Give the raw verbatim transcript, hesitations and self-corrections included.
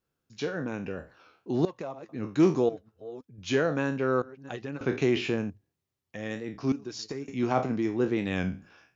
gerrymander. Look up, you know, Google gerrymander identification and include the state you happen to be living in.